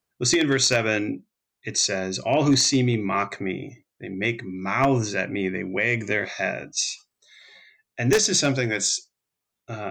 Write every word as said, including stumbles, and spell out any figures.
We'll see in verse seven, it says, all who see me mock me. They make mouths at me. They wag their heads. And this is something that's uh,